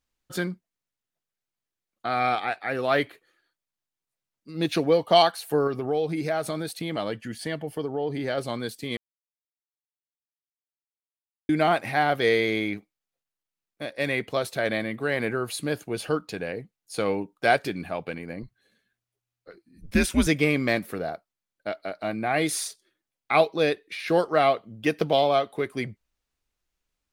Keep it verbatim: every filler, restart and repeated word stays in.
Uh, I, I like Mitchell Wilcox for the role he has on this team. I like Drew Sample for the role he has on this team. Do not have a an A plus tight end, and granted, Irv Smith was hurt today, so that didn't help anything. This was a game meant for that. A, a, a nice outlet, short route, get the ball out quickly,